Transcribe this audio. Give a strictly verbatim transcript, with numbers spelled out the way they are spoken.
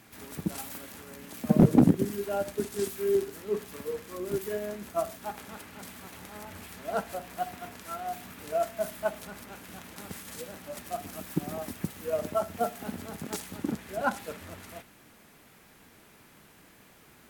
Do that which is beautiful again. Yeah.